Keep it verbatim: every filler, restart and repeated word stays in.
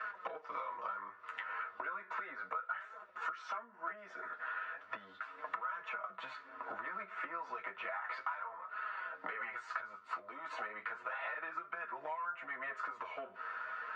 both of them I'm really pleased, but I, for some reason, the Bradshaw just really feels like a Jax. I don't, maybe it's because it's loose, maybe because the head is a bit large, maybe it's because the whole